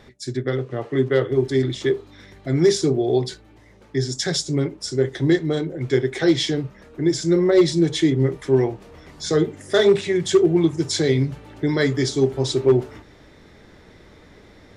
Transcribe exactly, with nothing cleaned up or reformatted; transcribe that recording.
to develop our Bluebell Hill dealership. And this award is a testament to their commitment and dedication, and it's an amazing achievement for all. So thank you to all of the team who made this all possible.